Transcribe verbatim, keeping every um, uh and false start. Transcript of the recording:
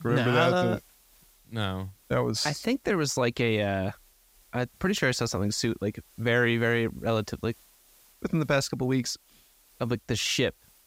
Remember no, that? The, no. That was... I think there was like a... Uh, I'm pretty sure I saw something suit like very, very relatively within the past couple of weeks of like the ship